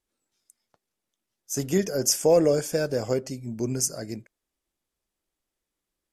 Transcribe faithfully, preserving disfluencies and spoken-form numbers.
Sie gilt als Vorläufer der heutigen Bundesagentur.